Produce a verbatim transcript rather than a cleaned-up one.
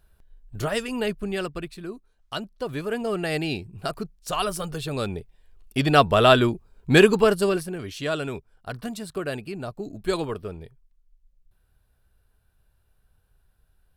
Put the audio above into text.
Driving నైపుణ్యాల పరీక్షలు అంత వివరంగా ఉన్నాయని నాకు చాలా సంతోషంగా ఉంది. ఇది నా బలాలు, మెరుగుపరచవలసిన విషయాలను అర్థం చేసుకోవడానికి నాకు ఉపయోగపడుతోంది.